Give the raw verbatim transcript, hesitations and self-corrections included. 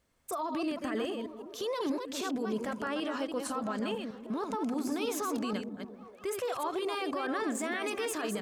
अभिनेताले किन मुख्य भूमिका पाइरहेको छ भन्ने म त बुझ्नै सक्दिन। त्यसले अभिनय गर्न जानेकै छैन।